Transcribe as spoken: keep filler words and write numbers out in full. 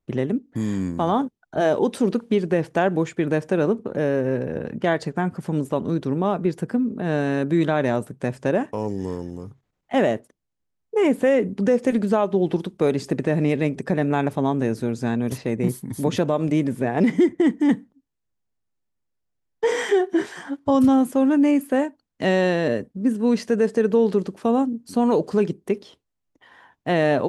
bilelim Hmm. falan. E, oturduk bir defter, boş bir defter alıp e, gerçekten kafamızdan uydurma bir takım e, büyüler yazdık deftere. Allah Allah. Evet. Neyse bu defteri güzel doldurduk böyle işte bir de hani renkli kalemlerle falan da yazıyoruz yani öyle şey değil. Boş adam değiliz yani. Ondan sonra neyse e, biz bu işte defteri doldurduk falan. Sonra okula gittik.